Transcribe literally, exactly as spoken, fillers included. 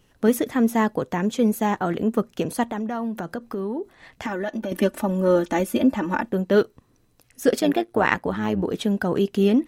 với sự tham gia của tám chuyên gia ở lĩnh vực kiểm soát đám đông và cấp cứu, thảo luận về việc phòng ngừa tái diễn thảm họa tương tự. Dựa trên kết quả của hai buổi trưng cầu ý kiến,